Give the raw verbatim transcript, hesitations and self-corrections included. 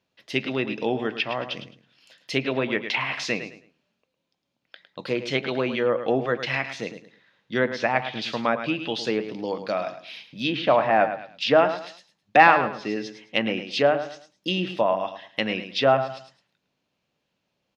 Take away the overcharging. Take away your taxing. Okay, take away your overtaxing. Your exactions from my people, saith the Lord God. Ye shall have just balances and a just ephah and a just